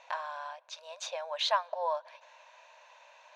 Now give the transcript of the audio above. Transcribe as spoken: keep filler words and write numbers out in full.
啊、呃，几年前我上过。